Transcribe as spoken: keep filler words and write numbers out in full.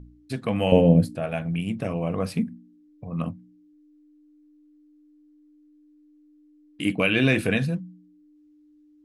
Es como estalagmita o algo así, ¿o no? ¿Y cuál es la diferencia?